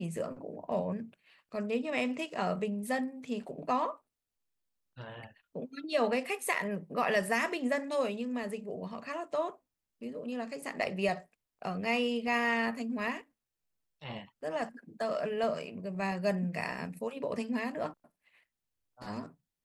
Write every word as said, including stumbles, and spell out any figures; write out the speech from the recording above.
nghỉ dưỡng cũng ổn. Còn nếu như mà em thích ở bình dân thì cũng có À, cũng có nhiều cái khách sạn gọi là giá bình dân thôi nhưng mà dịch vụ của họ khá là tốt. Ví dụ như là khách sạn Đại Việt ở ngay ga Thanh Hóa, à, rất là tiện lợi và gần cả phố đi bộ Thanh Hóa nữa. à. Đó.